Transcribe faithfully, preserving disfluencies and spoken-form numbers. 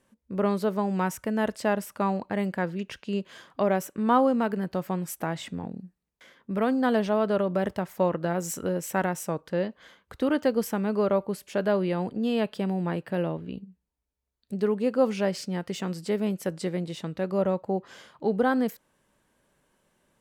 brązową maskę narciarską, rękawiczki oraz mały magnetofon z taśmą. Broń należała do Roberta Forda z Sarasoty, który tego samego roku sprzedał ją niejakiemu Michaelowi. drugiego września tysiąc dziewięćset dziewięćdziesiątego roku, ubrany w